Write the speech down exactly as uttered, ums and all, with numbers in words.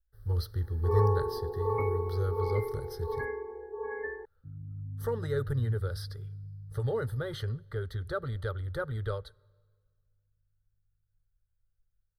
Most people within that city are observers of that city. From the Open University. For more information, go to w w w dot